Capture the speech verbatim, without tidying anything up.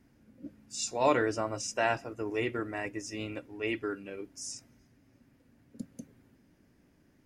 Slaughter is on the staff of the labor magazine "Labor Notes".